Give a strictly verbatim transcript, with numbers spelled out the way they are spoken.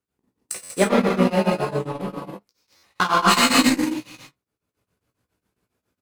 Já mám a